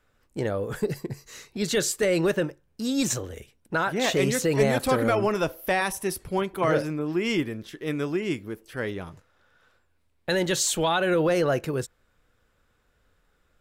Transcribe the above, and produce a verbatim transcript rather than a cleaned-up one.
you know, he's just staying with him easily, not yeah, chasing and you're, and after you're talking him. about one of the fastest point guards right. in the lead in, in the league with Trae Young. And then just swatted away like it was